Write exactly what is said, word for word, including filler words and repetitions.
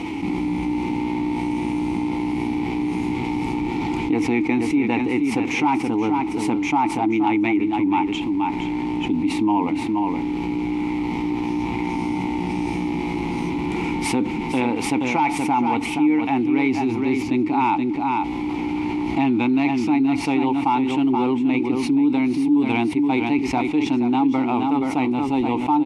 Yeah, so you can see that it subtracts a little, subtracts, I mean, I made it too much, too much. Should be smaller, smaller. Sub, uh, subtracts somewhat here and raises this thing up. And the next sinusoidal function will make it smoother and smoother. And if I take sufficient number of those sinusoidal functions,